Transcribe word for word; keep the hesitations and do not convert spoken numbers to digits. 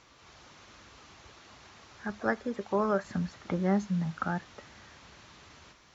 оплатить голосом с привязанной карты